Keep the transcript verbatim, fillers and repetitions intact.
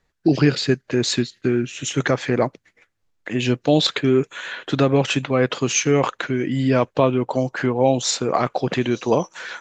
ouvrir cette, cette- ce, ce café-là. Et je pense que tout d'abord, tu dois être sûr qu'il n'y a pas de concurrence à côté de toi.